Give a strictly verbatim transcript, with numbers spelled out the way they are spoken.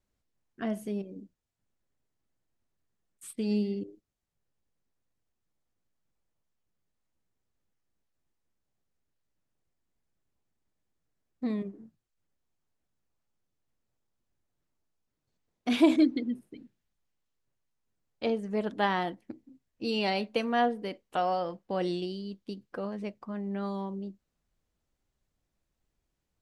Así, sí, mm. Sí, es verdad. Y hay temas de todo, políticos, económicos.